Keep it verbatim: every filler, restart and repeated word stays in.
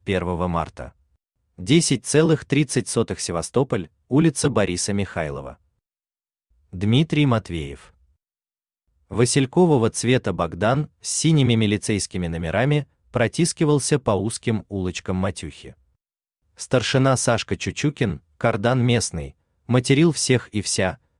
первого марта. десять целых тридцать сотых Севастополь, улица Бориса Михайлова. Дмитрий Матвеев. Василькового цвета Богдан с синими милицейскими номерами протискивался по узким улочкам Матюхи. Старшина Сашка Чучукин, кардан местный, материл всех и вся,